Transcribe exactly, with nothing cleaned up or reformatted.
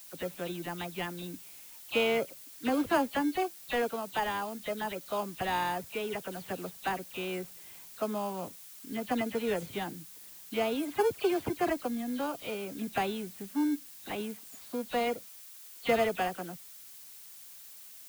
pues Florida, Miami, que me gusta bastante, pero como para un tema de compras, que ir a conocer los parques, como netamente diversión. De ahí, ¿sabes qué? Yo sí te recomiendo eh, mi país. Es un país súper chévere para conocer.